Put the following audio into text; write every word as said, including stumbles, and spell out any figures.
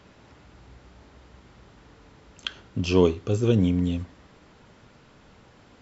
джой позвони мне